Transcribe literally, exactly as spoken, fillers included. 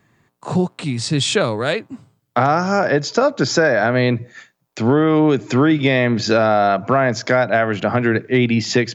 cookies his show, right? Uh, it's tough to say. I mean, through three games, uh, Brian Scott averaged one hundred eighty-six